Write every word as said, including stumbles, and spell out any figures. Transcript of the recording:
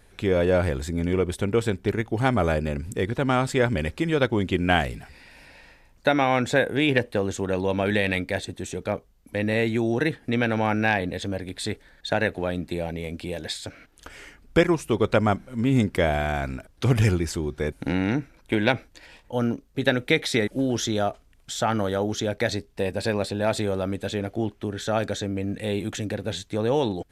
Ja Helsingin yliopiston dosentti Riku Hämäläinen. Eikö tämä asia menekin jotakuinkin näin? Tämä on se viihdeteollisuuden luoma yleinen käsitys, joka menee juuri nimenomaan näin, esimerkiksi sarjakuvaintiaanien kielessä. Perustuuko tämä mihinkään todellisuuteen? Mm, kyllä. On pitänyt keksiä uusia sanoja, uusia käsitteitä sellaisille asioille, mitä siinä kulttuurissa aikaisemmin ei yksinkertaisesti ole ollut.